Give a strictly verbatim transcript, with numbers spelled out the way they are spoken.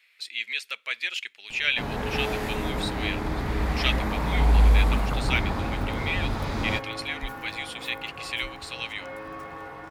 и вместо поддержки получали вот ужатый помой в свой адрес. Ужатый помой благодаря тому, что сами думать не умеют и ретранслируют позицию всяких Киселевых, Соловьев.